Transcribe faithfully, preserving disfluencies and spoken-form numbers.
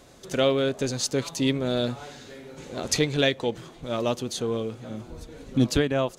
Vertrouwen, het is een stug team. Uh, ja, het ging gelijk op. Ja, laten we het zo houden. Ja. In de tweede helft